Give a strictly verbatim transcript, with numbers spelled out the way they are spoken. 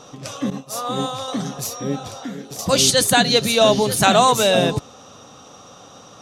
پشت سر یه بیابون سرابه